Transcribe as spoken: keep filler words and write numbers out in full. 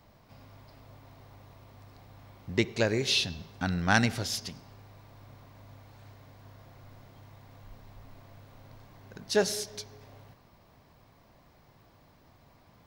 Declaration and manifesting. Just